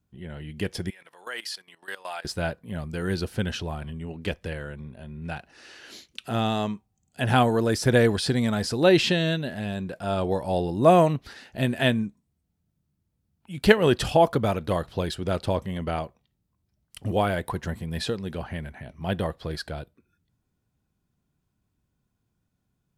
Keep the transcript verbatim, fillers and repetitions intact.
you know, you get to the end of a race and you realize that, you know, there is a finish line and you will get there and, and that. Um, and how it relates today, we're sitting in isolation and uh, we're all alone. And, and you can't really talk about a dark place without talking about why I quit drinking. They certainly go hand in hand. My dark place got